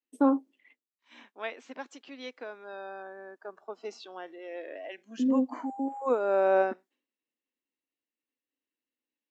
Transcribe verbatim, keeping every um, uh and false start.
ça. Ouais, c'est particulier comme, euh, comme profession. Elle, est, elle bouge mmh. beaucoup. Euh...